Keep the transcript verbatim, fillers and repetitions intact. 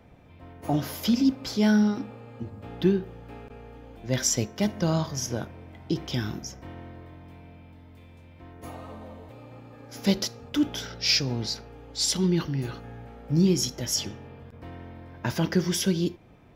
En Philippiens deux, versets quatorze et quinze. Faites toutes choses sans murmure ni hésitation, afin que vous soyez